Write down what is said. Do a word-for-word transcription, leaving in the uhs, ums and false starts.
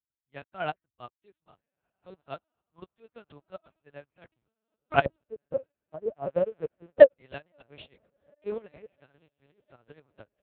या काळात बाप्तिस्मा अर्थात मृत्यूचा धोका असलेल्यांसाठी प्रायश्चित्त आणि आजारी व्यक्तींचा तेलाने अभिषेक केवळ हे साजरे होतात.